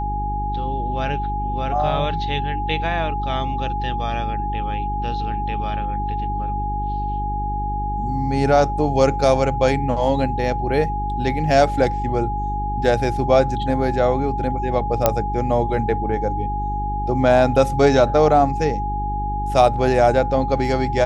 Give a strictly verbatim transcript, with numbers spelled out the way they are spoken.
तो work work hour छह घंटे का है और काम करते हैं बारह घंटे भाई, दस घंटे बारह घंटे दिन भर में। मेरा तो वर्क आवर भाई नौ घंटे हैं पूरे, लेकिन है फ्लेक्सिबल। जैसे सुबह जितने बजे जाओगे उतने बजे वापस आ सकते हो, नौ घंटे पूरे करके। तो मैं दस बजे जाता हूँ आराम से, सात बजे आ जाता हूँ, कभी कभी